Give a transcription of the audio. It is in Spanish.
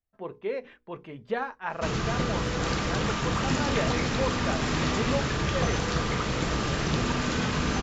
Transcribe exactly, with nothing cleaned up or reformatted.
¿Por qué? Porque ya arrancamos caminando por Samaria, el podcast de los líderes.